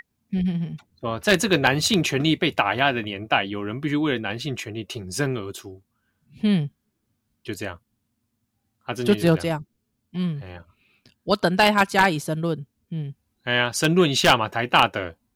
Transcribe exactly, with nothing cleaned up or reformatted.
嗯哼哼，是吧？在这个男性权利被打压的年代，有人必须为了男性权利挺身而出。嗯，就这样，他真的 就, 就只有这样。嗯，哎呀，我等待他加以申论。嗯，哎呀，申论一下嘛，台大的。